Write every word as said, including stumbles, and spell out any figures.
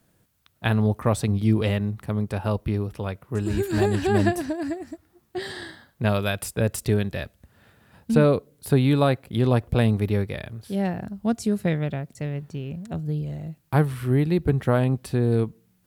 Animal Crossing U N coming to help you with like relief management. No, that's that's too in depth. So so you like you like playing video games. Yeah. What's your favorite activity of the year? I've really been trying to